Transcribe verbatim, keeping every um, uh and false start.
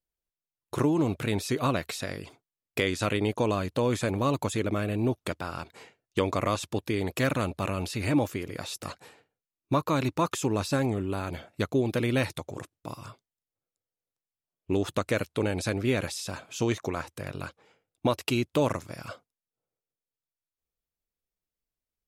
Kruununprinssi Aleksei, keisari Nikolai toisen valkosilmäinen nukkepää, jonka Rasputin kerran paransi hemofiliasta, makaili paksulla sängyllään ja kuunteli lehtokurppaa. Luhtakerttunen sen vieressä, suihkulähteellä, matkii torvea.